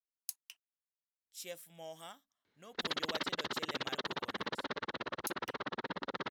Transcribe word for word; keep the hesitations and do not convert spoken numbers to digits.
Chef Moha nopuonjowa tedo ochele mar coconut